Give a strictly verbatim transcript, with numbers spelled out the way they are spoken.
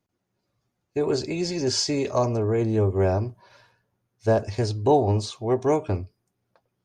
It was easy to see on the radiogram that his bones were broken.